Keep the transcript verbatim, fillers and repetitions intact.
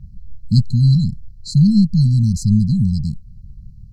இக்கோயிலில் சாயப்ப ஐயனார் சன்னதி உள்ளது.